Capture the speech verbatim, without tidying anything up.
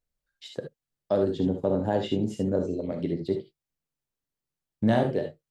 İşte aracını falan her şeyini senin hazırlaman gerekecek. Nerede?